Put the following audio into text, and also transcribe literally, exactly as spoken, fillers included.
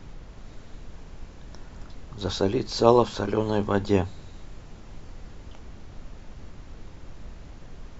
Засолить сало в соленой воде.